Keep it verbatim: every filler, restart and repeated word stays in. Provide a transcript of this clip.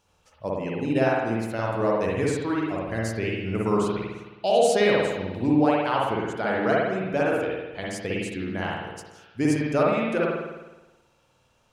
of the elite athletes found throughout the history of Penn State University. All sales from Blue White Outfitters directly benefit Penn State student athletes. Visit w w w